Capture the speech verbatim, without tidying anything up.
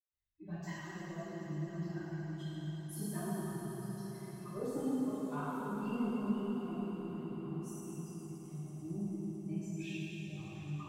Über Tage wollten die Monate-Eigentümer Zusammenarbeit. Die großen Fotografen gingen von Punkt A nach Punkt A aus, ebenso wie die Terroristen. Längst beschäftigte auch eine